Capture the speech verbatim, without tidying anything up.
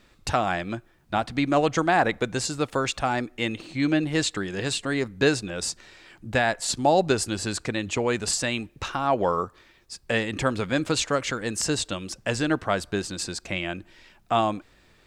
time, not to be melodramatic, but this is the first time in human history, the history of business, that small businesses can enjoy the same power in terms of infrastructure and systems as enterprise businesses can. Um,